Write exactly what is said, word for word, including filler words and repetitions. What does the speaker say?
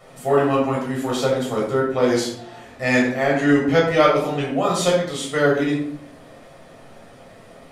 forty-one point three four seconds for a third place. And Andrew Pepiot with only one second to spare, getting